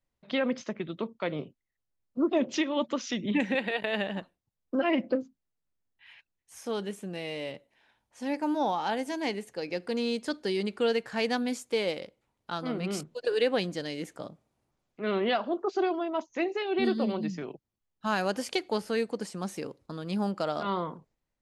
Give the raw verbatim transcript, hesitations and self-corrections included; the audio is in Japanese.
諦めてたけど、どっかに、地方都市にないと。そうですね。それがもうあれじゃないですか。逆にちょっとユニクロで買いだめして、あの、メキシうんうん。コで売ればいいんじゃないですか。うん、いや、本当それ思います。全然売うんれるとうんうん。思うんですよ。はい。私結構そういうことしますよ。あの、日本からうん。